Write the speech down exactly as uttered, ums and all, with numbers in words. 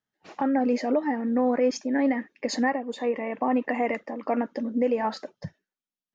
Anna-Liisa Lohe on noor Eesti naine, kes on ärevushäire ja paanikahäirete all kannatanud neli aastat.